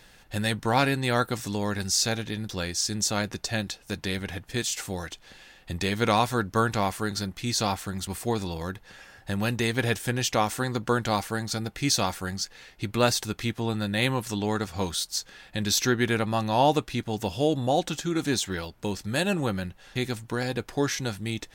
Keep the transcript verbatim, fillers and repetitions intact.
And they brought in the ark of the Lord and set it in place inside the tent that David had pitched for it. And David offered burnt offerings and peace offerings before the Lord. And when David had finished offering the burnt offerings and the peace offerings, he blessed the people in the name of the Lord of hosts, and distributed among all the people, the whole multitude of Israel, both men and women, a cake of bread, a portion of meat,